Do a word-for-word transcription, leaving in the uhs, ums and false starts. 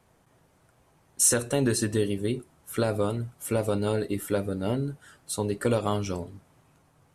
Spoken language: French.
Certains de ces dérivés, flavones, flavonols et flavonones, sont des colorants jaunes.